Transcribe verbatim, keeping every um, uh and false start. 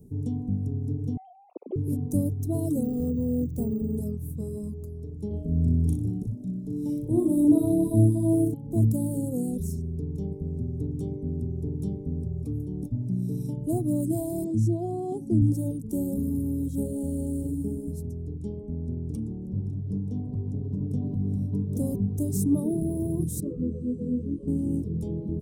I tot balla al voltant del foc. Una mort per cada vers. La bellesa dins el teu gest. Tot es mou sol.